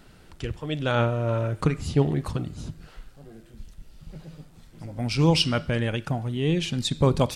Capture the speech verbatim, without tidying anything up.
qui est le premier de la collection Uchronie. Donc, bonjour, je m'appelle Éric Henriet, je ne suis pas auteur de